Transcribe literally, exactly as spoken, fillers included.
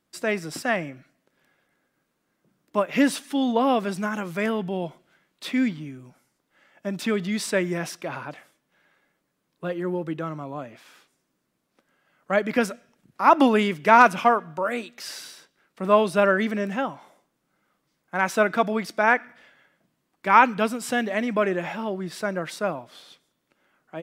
stays the same. But his full love is not available to you until you say, yes, God, let your will be done in my life. Right? Because I believe God's heart breaks for those that are even in hell. And I said a couple weeks back, God doesn't send anybody to hell, we send ourselves. Right?